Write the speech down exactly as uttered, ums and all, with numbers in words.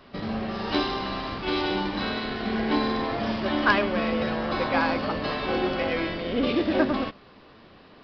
The time where, you know, the guy I confessed, will you marry me?